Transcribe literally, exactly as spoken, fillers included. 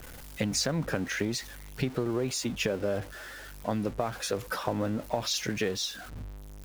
In some countries, people race each other on the backs of common ostriches.